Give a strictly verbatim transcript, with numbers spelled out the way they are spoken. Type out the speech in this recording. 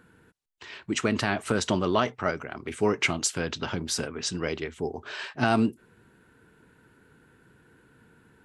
which went out first on the Light program before it transferred to the Home Service and Radio four. Um,